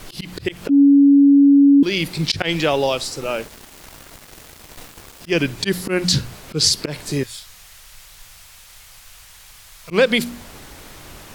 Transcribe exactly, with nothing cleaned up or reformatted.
He picked up. Believe can change our lives today. He had a different perspective. And let me